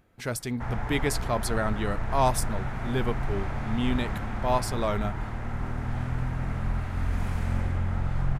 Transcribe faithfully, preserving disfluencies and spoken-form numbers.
Interesting, the biggest clubs around Europe, Arsenal, Liverpool, Munich, Barcelona.